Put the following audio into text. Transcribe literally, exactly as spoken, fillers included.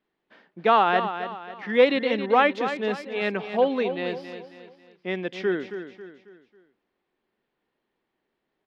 God, God created in righteousness and holiness in the truth.